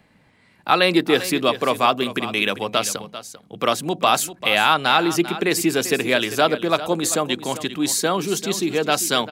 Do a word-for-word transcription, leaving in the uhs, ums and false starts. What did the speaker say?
Além de ter sido aprovado em primeira votação. O próximo passo é a análise que precisa ser realizada pela Comissão de Constituição, Justiça e Redação,